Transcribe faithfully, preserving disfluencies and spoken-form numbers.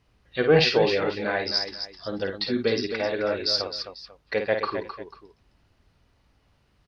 eventually organized under two basic categories of gagaku.